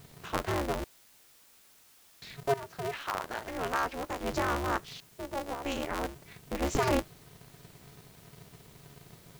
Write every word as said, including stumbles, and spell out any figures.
淘汰容味道特别好的那种蜡烛，我感觉这样的话，那个网里，然后有时候下雨。